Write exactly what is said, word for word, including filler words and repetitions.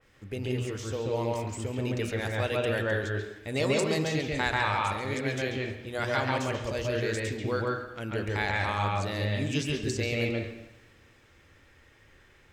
been here for so long from so many different athletic directors, and they always mention Pat Hobbs. They always mention, you know, how much of a pleasure it is to work under Pat Hobbs, and you just did the same.